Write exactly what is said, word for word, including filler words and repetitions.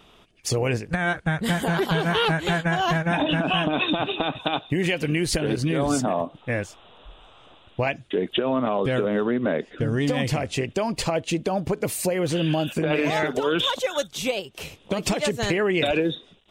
So what is it? Nah, nah, nah, nah, nah, nah, nah, nah, nah, nah. Usually after news centers news. Yes. What? Jake Gyllenhaal is doing a remake. Don't touch it. Don't touch it. Don't put the flavors of the month in there. Don't touch it with Jake. Don't like touch it, period. That is